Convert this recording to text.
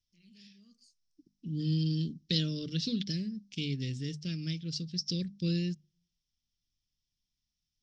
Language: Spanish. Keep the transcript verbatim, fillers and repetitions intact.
Mm, pero resulta que desde esta Microsoft Store puedes